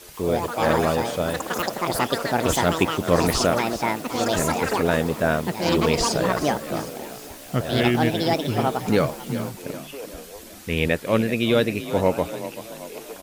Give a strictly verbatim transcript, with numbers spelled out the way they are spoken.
ollaan jossain, jossain pikkutornissa, siellä keskellä ei mitään jumissa. Ja, Okei, okay, on jotenkin joitakin kohokohtia. Joo, joo. Niin, että on jotenkin joitakin kohokohtia.